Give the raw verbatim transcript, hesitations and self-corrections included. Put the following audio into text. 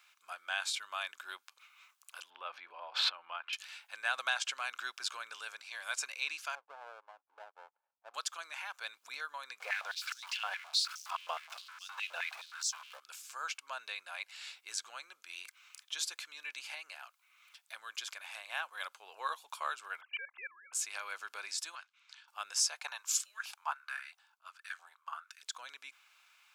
my mastermind group. I love you all so much. And now the mastermind group is going to live in here. And that's an eighty-five dollars a month level. And what's going to happen, we are going to gather three times a month on Monday night in the Zoom room. The first Monday night is going to be just a community hangout. And we're just going to hang out. We're going to pull the oracle cards. We're going to check in. We're going to see how everybody's doing. On the second and fourth Monday of every month, it's going to be